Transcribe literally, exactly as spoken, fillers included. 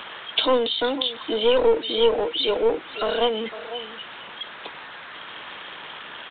trente-cinq zéro zéro zéro Rennes.